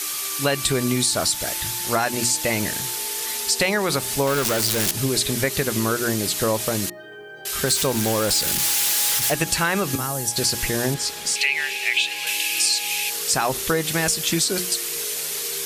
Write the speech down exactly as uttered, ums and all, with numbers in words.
led to a new suspect, Rodney Stanger. Stanger was a Florida resident who was convicted of murdering his girlfriend, Crystal Morrison. At the time of Molly's disappearance, Stanger actually lived in Southbridge, Massachusetts.